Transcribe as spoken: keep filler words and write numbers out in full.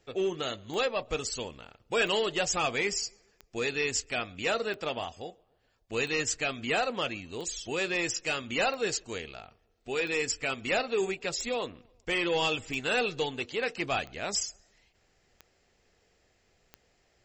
una nueva persona. Bueno, ya sabes, puedes cambiar de trabajo, puedes cambiar maridos, puedes cambiar de escuela, puedes cambiar de ubicación, pero al final, donde quiera que vayas,